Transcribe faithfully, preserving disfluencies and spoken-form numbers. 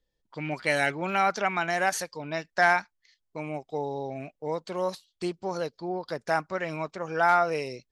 como que de alguna u otra manera se conecta como con otros tipos de cubos que están por en otros lados de,